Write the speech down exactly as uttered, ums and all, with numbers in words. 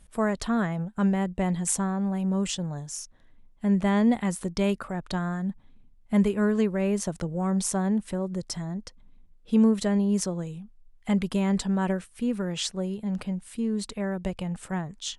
For a time, Ahmed Ben Hassan lay motionless, and then, as the day crept on, and the early rays of the warm sun filled the tent, he moved uneasily and began to mutter feverishly in confused Arabic and French.